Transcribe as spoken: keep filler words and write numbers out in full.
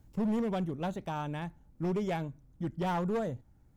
พรุ่งนี้เป็นวันหยุดราชการนะรู้ได้ยังหยุดยาวด้วย